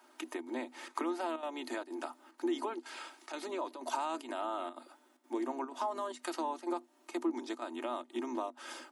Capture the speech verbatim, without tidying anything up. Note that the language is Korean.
기 때문에 그런 사람이 돼야 된다. 근데 이걸 단순히 어떤 과학이나 뭐 이런 걸로 환원시켜서 생각해볼 문제가 아니라 이른바